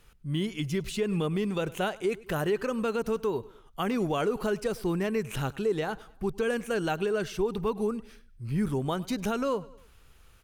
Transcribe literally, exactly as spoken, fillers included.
मी Egyptian ममींवरचा एक कार्यक्रम बघत होतो आणि वाळूखालच्या सोन्याने झाकलेल्या पुतळ्यांचा लागलेला शोध बघून मी रोमांचित झालो.